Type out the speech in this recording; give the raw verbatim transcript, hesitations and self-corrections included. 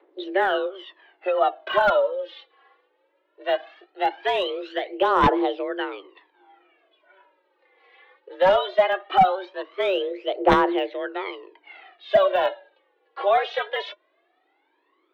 those who oppose the, the things that God has ordained. Those that oppose the things that God has ordained. So the course of this